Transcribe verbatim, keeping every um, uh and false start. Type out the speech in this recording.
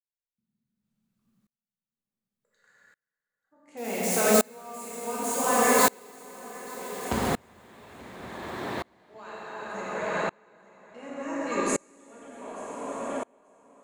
Okay, so you all see one slide or two? One. Okay, great. And Matthews. Wonderful.